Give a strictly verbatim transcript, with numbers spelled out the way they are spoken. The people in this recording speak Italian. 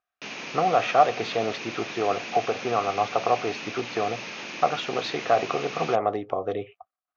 Non lasciare che sia l'istituzione, o perfino la nostra propria istituzione, ad assumersi il carico del problema dei poveri.